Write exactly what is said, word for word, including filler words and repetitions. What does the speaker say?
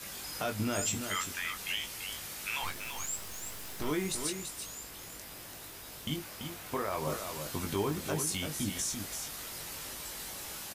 Одначе. То есть и, и вправо вдоль оси Х.